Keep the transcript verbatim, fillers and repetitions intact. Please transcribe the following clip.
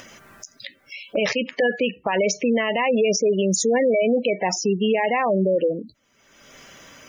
Egiptotik Palestinara ihes egin zuen lehenik eta Siriara ondoren.